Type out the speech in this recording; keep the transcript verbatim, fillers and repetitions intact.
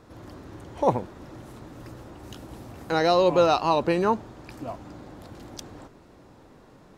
Oh. And I got a little oh. bit of that jalapeno. Yeah.